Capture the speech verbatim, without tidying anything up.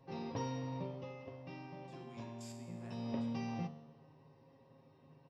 Till we see that.